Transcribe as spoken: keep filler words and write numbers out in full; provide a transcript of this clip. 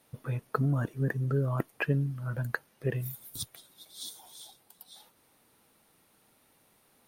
பயக்கும் அறிவறிந்து ஆற்றின் அடங்கப் பெறின்